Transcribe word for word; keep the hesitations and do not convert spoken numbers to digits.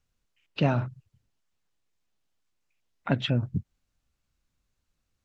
क्या? अच्छा।